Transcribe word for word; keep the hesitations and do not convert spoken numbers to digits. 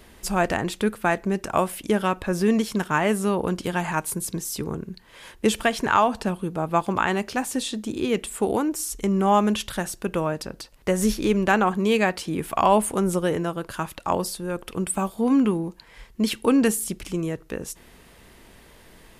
heute ein Stück weit mit auf ihrer persönlichen Reise und ihrer Herzensmission. Wir sprechen auch darüber, warum eine klassische Diät für uns enormen Stress bedeutet, der sich eben dann auch negativ auf unsere innere Kraft auswirkt und warum du nicht undiszipliniert bist.